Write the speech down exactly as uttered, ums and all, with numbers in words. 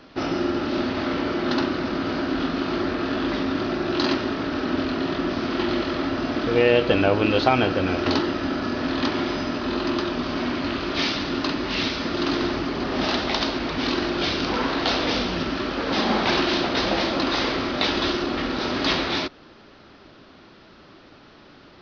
这个电脑温度上来在那。